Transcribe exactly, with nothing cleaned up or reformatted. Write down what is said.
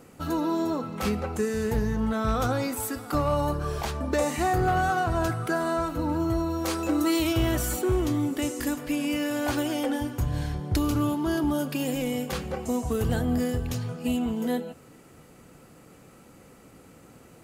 कितना इसको बहलाता हूँ मैं देख पियवेन तुरुम मगे ඔබ ළඟ ඉන්න